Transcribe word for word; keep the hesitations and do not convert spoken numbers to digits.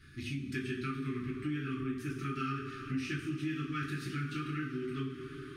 I intercettato soprattutto io della polizia stradale, lo chef fuggito dopo essersi lanciato nel vuoto.